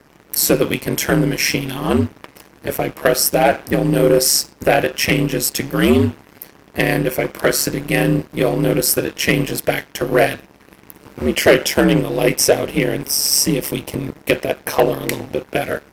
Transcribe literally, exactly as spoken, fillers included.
so that we can turn the machine on. If I press that, you'll notice that it changes to green, and if I press it again, you'll notice that it changes back to red. Let me try turning the lights out here and see if we can get that color a little bit better.